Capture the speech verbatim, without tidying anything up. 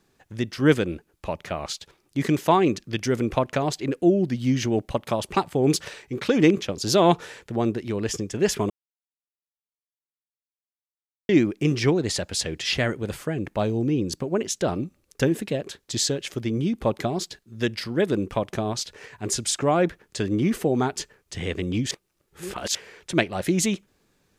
The Driven Podcast. You can find The Driven Podcast in all the usual podcast platforms, including, chances are, the one that you're listening to this one. Do enjoy this episode, share it with a friend by all means, but when it's done, don't forget to search for the new podcast, The Driven Podcast, and subscribe to the new format to hear the new fuzz. To make life easy,